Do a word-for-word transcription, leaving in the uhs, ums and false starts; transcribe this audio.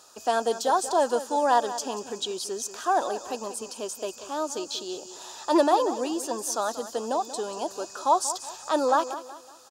We found that just over four out of ten producers currently pregnancy test their cows each year, and the main reasons cited for not doing it were cost and lack